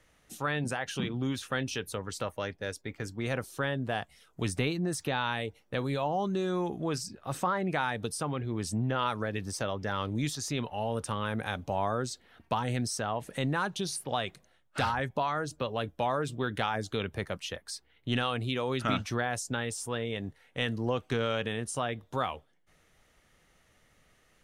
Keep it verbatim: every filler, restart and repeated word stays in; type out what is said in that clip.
friends actually lose friendships over stuff like this, because we had a friend that was dating this guy that we all knew was a fine guy, but someone who was not ready to settle down. We used to see him all the time at bars by himself, and not just like dive bars, but like bars where guys go to pick up chicks, you know, and he'd always huh. be dressed nicely and, and look good. And it's like, bro,